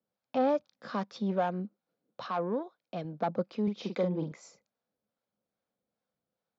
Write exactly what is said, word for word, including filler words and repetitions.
Add Kari Paru and barbecue chicken wings.